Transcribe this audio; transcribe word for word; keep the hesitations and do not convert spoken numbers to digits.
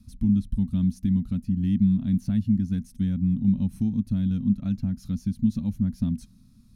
des Bundesprogramms Demokratie leben ein Zeichen gesetzt werden, um auf Vorurteile und Alltagsrassismus aufmerksam zu machen.